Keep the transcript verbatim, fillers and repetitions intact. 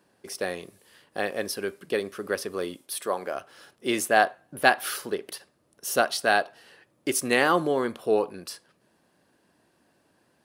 sixteen and, and sort of getting progressively stronger, is that that flipped such that it's now more important